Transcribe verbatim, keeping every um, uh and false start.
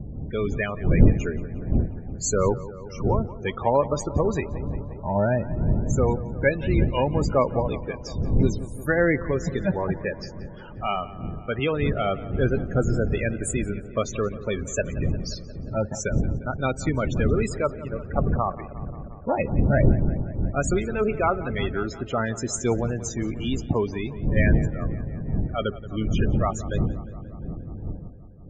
goes down to leg injury. So, sure, they call it Buster Posey. All right. So Benji almost got Wally Pitts. He was very close to getting Wally Pitts. Um, but he only, uh, because it's at the end of the season, Buster only played in seven games. Okay. So, not, not too much there. At least got, you know, a cup of coffee. Right, right. Uh, so even though he got in the majors, the Giants still wanted to ease Posey and um, other blue chip prospects